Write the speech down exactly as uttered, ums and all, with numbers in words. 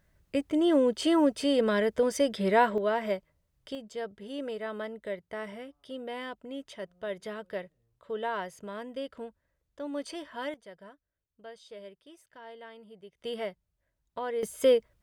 इतनी ऊँची ऊँची इमारतों से घिरा हुआ है कि जब भी मेरा मन करता है कि मैं अपनी छत पर जाकर खुला आसमान देखूं तो मुझे हर जगह बस शहर की स्काईलाइन ही दिखती है और इससे